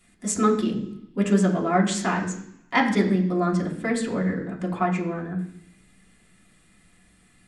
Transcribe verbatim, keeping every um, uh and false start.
This monkey, which was of a large size, evidently belonged to the first order of the Quadrumana.